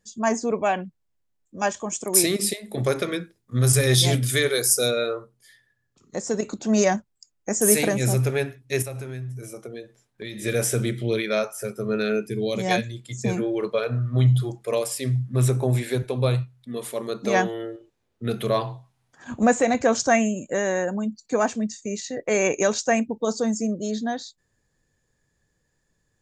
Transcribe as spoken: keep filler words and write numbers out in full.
mais urbano, mais construído. Sim, sim, completamente. Mas é Yeah. giro de ver essa. Essa dicotomia, essa Sim, diferença. exatamente, exatamente, exatamente. Eu ia dizer essa bipolaridade, de certa maneira, ter o Yeah. orgânico e ter Sim. o urbano muito próximo, mas a conviver tão bem, de uma forma tão Yeah. natural. Uma cena que eles têm, eh, muito, que eu acho muito fixe, é eles têm populações indígenas